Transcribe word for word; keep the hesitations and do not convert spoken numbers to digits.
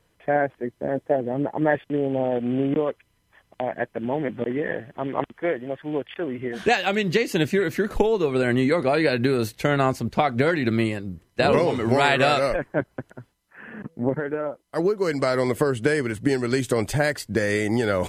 Fantastic, fantastic. I'm, I'm actually in uh, New York uh, at the moment, but yeah, I'm I'm good. You know, it's a little chilly here. Yeah, I mean, Jason, if you're if you're cold over there in New York, all you got to do is turn on some Talk Dirty to Me, and that'll warm it right, right up. up. Word up. I would go ahead and buy it on the first day, but it's being released on tax day, and, you know,